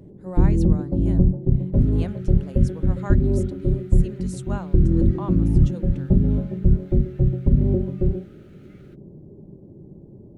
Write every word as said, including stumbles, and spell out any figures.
Her eyes were on him, and the empty place where her heart used to be seemed to swell till it almost choked her.